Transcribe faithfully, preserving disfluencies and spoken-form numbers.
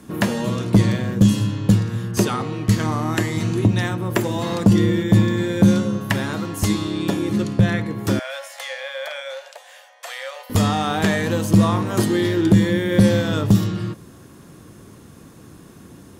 forget. Some kind we never forgive. Haven't seen the back of us yet. We'll fight as long as we live.